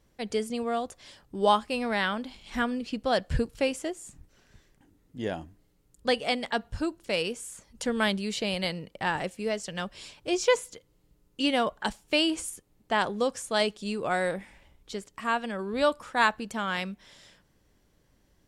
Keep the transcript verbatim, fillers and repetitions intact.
at Disney World, walking around, how many people had poop faces? Yeah. Like, and a poop face, to remind you, Shane, and uh, if you guys don't know, is just, you know, a face that looks like you are just having a real crappy time